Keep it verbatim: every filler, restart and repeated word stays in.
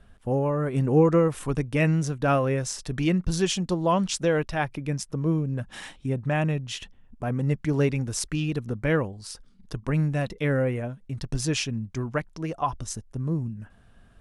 For in order for the Gens of Dalius to be in position to launch their attack against the moon, he had managed, by manipulating the speed of the barrels, to bring that area into position directly opposite the moon.